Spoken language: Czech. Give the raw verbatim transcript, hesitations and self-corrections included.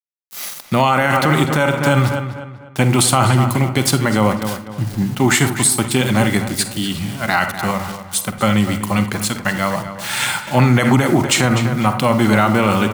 No a reaktor ITER, ten, ten dosáhne výkonu pět set megawattů. Mm-hmm. To už je v podstatě energetický reaktor s tepelným výkonem pět set megawattů. On nebude určen na to, aby vyráběl